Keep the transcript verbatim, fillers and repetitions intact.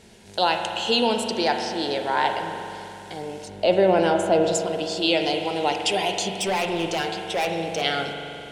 Like, he wants to be up here, right? And, and everyone else, they just want to be here, and they want to like drag, keep dragging you down, keep dragging you down.